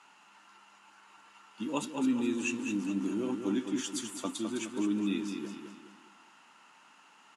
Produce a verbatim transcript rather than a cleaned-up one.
Die ostpolynesischen Inseln gehören politisch zu Französisch-Polynesien.